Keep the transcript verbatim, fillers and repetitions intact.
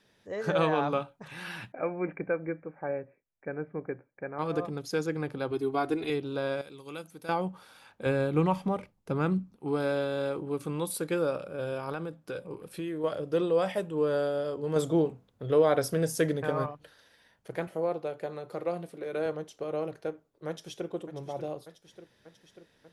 ايه ده آه يا عم؟ والله. اول كتاب جبته في حياتي كان اسمه كده، كان عقدك اه. النفسية سجنك الأبدي. وبعدين إيه ال- الغلاف بتاعه آه لونه أحمر تمام، و... وفي النص كده آه علامة، في و- ظل واحد و... ومسجون اللي هو على رسمين السجن كمان. اه. فكان حوار ده كان كرهني في القراية، ما عدتش بقرا ولا كتاب، ما عدتش بشتري كتب من بعدها أصلا.